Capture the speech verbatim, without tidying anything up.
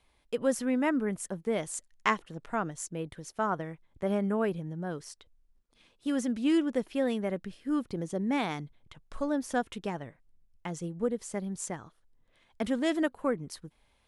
It was the remembrance of this, after the promise made to his father, that annoyed him the most. He was imbued with a feeling that it behooved him as a man to pull himself together, as he would have said himself, and to live in accordance with